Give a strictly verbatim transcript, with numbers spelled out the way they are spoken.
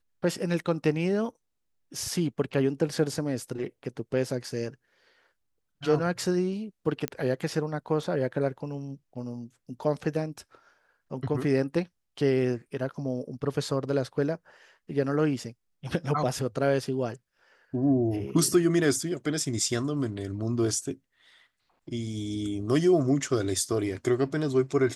Pues en el contenido, sí, porque hay un tercer semestre que tú puedes acceder. Ah, Yo no ok. accedí porque t- había que hacer una cosa, había que hablar con un, con un, un confident, un Ujú. confidente que era como un profesor de la escuela y yo no lo hice y me lo Ah, ok. pasé otra vez igual. Uh, Eh, justo yo, mira, estoy apenas iniciándome en el mundo este y no llevo mucho de la historia. Creo que apenas voy por el